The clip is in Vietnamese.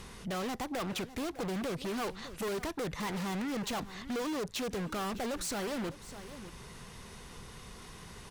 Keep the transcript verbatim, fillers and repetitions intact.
Đó là tác động trực tiếp của biến đổi khí hậu với các đợt hạn hán nghiêm trọng, lũ lụt chưa từng có và lốc xoáy ở một